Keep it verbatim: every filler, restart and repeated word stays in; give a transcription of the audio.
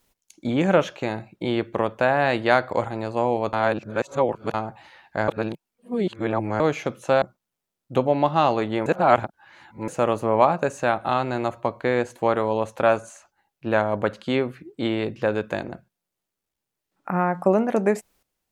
іграшки і про те, як організовувати щоб це допомагало їм розвиватися, а не навпаки створювало стрес для батьків і для дитини. А коли народився